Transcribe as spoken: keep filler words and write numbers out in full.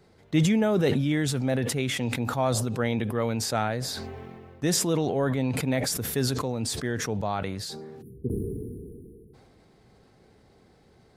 Did you know that years of meditation can cause the brain to grow in size? This little organ connects the physical and spiritual bodies.